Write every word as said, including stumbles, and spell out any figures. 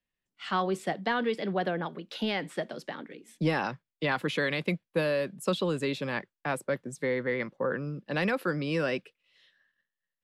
how we set boundaries and whether or not we can set those boundaries. Yeah, yeah, for sure. And I think the socialization aspect is very, very important. And I know for me, like,